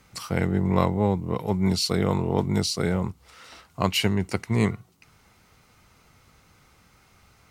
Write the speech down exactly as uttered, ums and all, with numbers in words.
חייבים לעבוד, ועוד ניסיון ועוד ניסיון, עד שמתקנים.